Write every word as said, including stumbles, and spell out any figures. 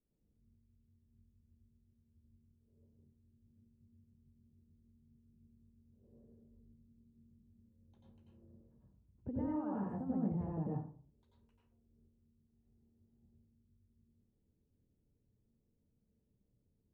Fulawa a saman taga.